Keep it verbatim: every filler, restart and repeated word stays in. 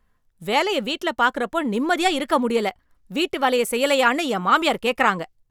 வேலைய வீட்ல பாக்குறப்போ நிம்மதியா இருக்க முடியல, வீட்டு வேலைய செய்யலையான்னு என் மாமியார் கேக்குறாங்க.